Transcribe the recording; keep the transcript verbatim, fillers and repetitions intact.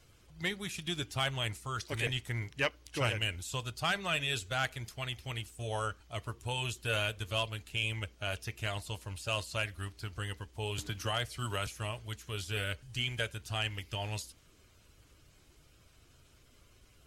Maybe we should do the timeline first, and okay. then you can yep, chime in. So the timeline is back in twenty twenty-four, a proposed uh, development came uh, to council from Southside Group to bring a proposed a drive-through restaurant, which was uh, deemed at the time McDonald's